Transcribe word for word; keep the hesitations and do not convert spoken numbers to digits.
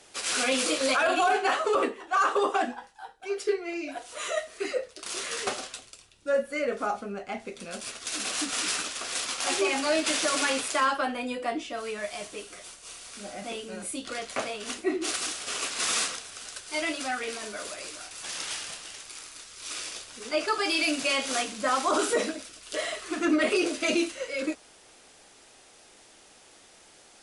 Crazy. I want that one. That one. Give it to me. That's it, apart from the epicness. Okay, I'm going to show my stuff and then you can show your epic thing, secret thing. I don't even remember what it was. I hope I didn't get like doubles. Maybe.